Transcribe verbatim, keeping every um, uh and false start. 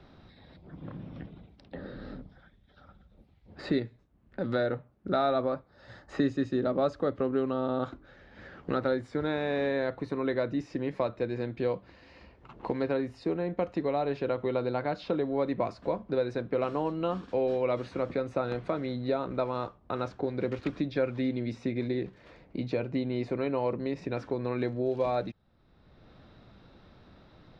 Sì, è vero. Là, la pa- sì, sì, sì, la Pasqua è proprio una, una tradizione a cui sono legatissimi. Infatti, ad esempio, come tradizione in particolare c'era quella della caccia alle uova di Pasqua, dove ad esempio la nonna o la persona più anziana in famiglia andava a nascondere per tutti i giardini, visti che lì i giardini sono enormi, si nascondono le uova di